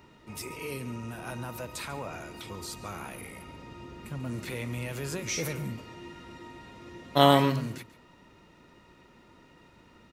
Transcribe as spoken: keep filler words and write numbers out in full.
In another tower close by. Come and pay me a visit. Um.